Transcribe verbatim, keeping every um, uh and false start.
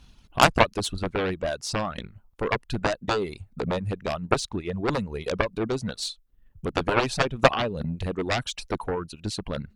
I thought this was a very bad sign, for up to that day the men had gone briskly and willingly about their business, but the very sight of the island had relaxed the cords of discipline.